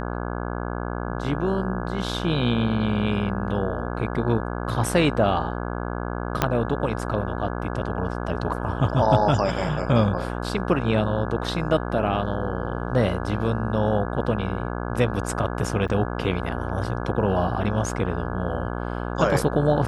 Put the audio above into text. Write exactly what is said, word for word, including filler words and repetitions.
自分自身の結局稼いだ金をどこに使うのかっていったところだったりとか、シンプルにあの独身だったらあの、ね、自分のことに全部使ってそれで OK みたいな話のところはありますけれども、やっぱそこも